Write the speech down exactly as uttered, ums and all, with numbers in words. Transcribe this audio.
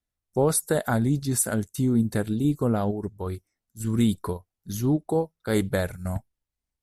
Poste aliĝis al tiu interligo la urboj Zuriko, Zugo kaj Berno.